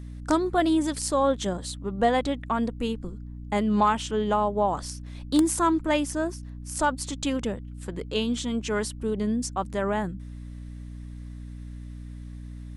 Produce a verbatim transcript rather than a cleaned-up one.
Companies of soldiers were billeted on the people, and martial law was, in some places, substituted for the ancient jurisprudence of the realm.